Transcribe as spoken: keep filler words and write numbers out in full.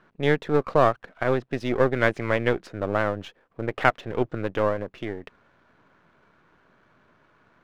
Near two o'clock I was busy organizing my notes in the lounge when the captain opened the door and appeared.